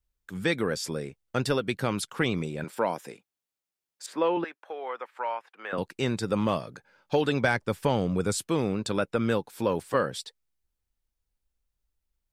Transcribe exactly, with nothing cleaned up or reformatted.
vigorously until it becomes creamy and frothy. Slowly pour the frothed milk into the mug, holding back the foam with a spoon to let the milk flow first.